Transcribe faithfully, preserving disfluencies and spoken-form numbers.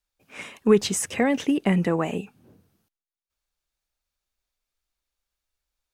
which is currently underway.